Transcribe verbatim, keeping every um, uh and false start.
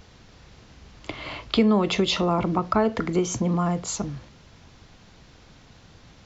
кино чучело орбакайте где снимается